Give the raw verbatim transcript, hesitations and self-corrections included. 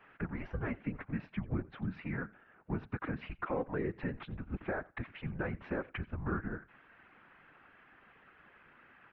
The reason I think Mister Woods was here was because he called my attention to the fact a few nights after the murder